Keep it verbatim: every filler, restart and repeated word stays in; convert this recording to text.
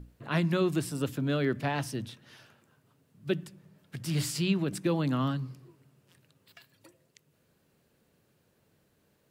I know this is a familiar passage, but, but do you see what's going on?